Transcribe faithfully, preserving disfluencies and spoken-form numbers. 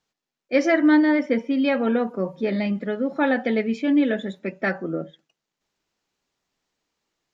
Es hermana de Cecilia Bolocco, quien la introdujo a la televisión y los espectáculos.